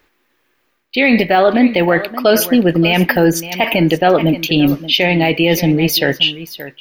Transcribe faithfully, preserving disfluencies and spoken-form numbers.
During development, they worked closely with Namco's Tekken development team, sharing ideas and research.